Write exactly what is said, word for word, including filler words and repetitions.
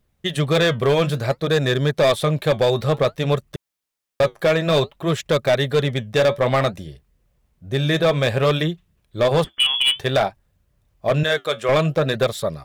ଏହି ଯୁଗରେ ବ୍ରୋଞ୍ଜ ଧାତୁରେ ନିର୍ମିତ ଅସଂଖ୍ୟ ବୌଦ୍ଧ ପ୍ରତିମୂର୍ତ୍ତି ତତ୍କାଳୀନ ଉତ୍କୃଷ୍ଟ କାରିଗରୀ ବିଦ୍ୟାର ପ୍ରମାଣ ଦିଏ। ଦିଲ୍ଲୀର ମେହ୍ରୌଲି ଲୌହ ଥିଲା ଅନ୍ୟ ଏକ ଜ୍ୱଳନ୍ତ ନିଦର୍ଶନ।